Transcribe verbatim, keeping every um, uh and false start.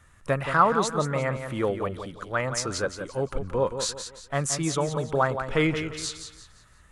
Then how does the man feel when he glances at the open books and sees only blank pages?